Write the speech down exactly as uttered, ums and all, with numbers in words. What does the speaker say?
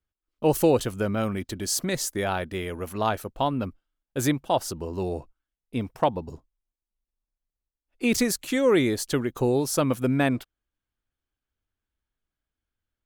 or thought of them only to dismiss the idea of life upon them as impossible or improbable. It is curious to recall some of the mental